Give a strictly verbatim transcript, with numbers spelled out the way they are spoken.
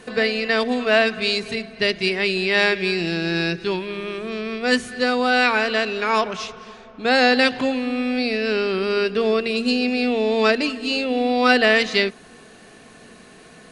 بينهما في ستة أيام ثم استوى على العرش ما لكم من دونه من ولي ولا شفيع